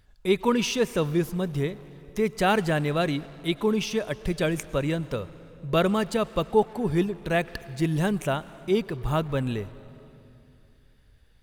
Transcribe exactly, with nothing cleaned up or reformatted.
एकोणीसशे सव्हीस मध्ये ते चार जानेवारी एकोणीसशे अठ्ठेचाळीस पर्यंत बर्माच्या पकोक्कू हिल ट्रॅक्ट जिल्ह्यांचा एक भाग बनले.